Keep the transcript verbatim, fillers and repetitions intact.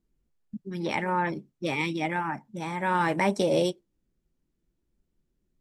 Dạ rồi, dạ dạ rồi, dạ rồi, ba chị.